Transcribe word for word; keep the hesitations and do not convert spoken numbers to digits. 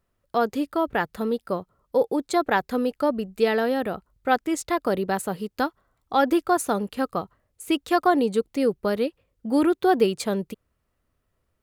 ଅଧିକ ପ୍ରାଥମିକ ଓ ଉଚ୍ଚ ପ୍ରାଥମିକ ବିଦ୍ୟାଳୟର ପ୍ରତିଷ୍ଠା କରିବା ସହିତ ଅଧିକ ସଂଖ୍ୟକ ଶିକ୍ଷକ ନିଯୁକ୍ତି ଉପରେ ଗୁରୁତ୍ୱ ଦେଇଛନ୍ତି ।